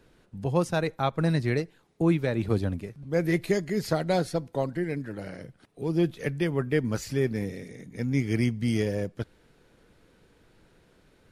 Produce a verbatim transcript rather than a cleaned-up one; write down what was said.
ਬਹੁਤ ਸਾਰੇ ਆਪਣੇ ਨੇ ਜਿਹੜੇ ਉਹੀ ਵੈਰੀ ਹੋ ਜਾਣਗੇ। ਮੈਂ ਦੇਖਿਆ ਕਿ ਸਾਡਾ ਸਬ ਕੰਟੀਨੈਂਟ ਜਿਹੜਾ ਹੈ ਉਹਦੇ ਵਿੱਚ ਐਡੇ ਵੱਡੇ ਮਸਲੇ ਨੇ, ਇੰਨੀ ਗਰੀਬੀ ਹੈ,